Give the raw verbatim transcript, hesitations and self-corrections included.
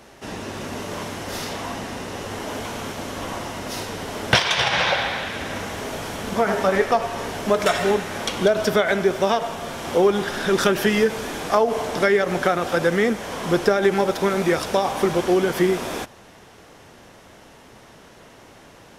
بهاي الطريقة ما تلاحظون لا ارتفع عندي الظهر او الخلفية او تغير مكان القدمين، بالتالي ما بتكون عندي اخطاء في البطولة في